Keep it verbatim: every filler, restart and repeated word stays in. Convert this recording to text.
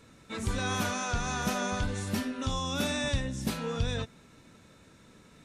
Quizás no es bueno.